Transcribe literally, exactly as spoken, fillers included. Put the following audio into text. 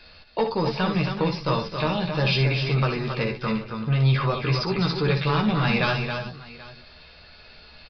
Oko osamnaest posto Australaca živi s invaliditetom, no njihova prisutnost u reklamama i radiju